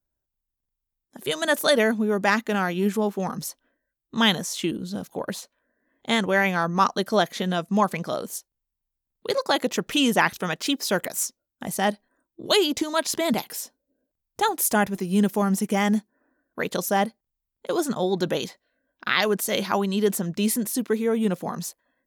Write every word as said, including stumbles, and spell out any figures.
A few minutes later, we were back in our usual forms. Minus shoes, of course. And wearing our motley collection of morphing clothes. We look like a trapeze act from a cheap circus, I said. Way too much spandex. Don't start with the uniforms again, Rachel said. It was an old debate. I would say how we needed some decent superhero uniforms.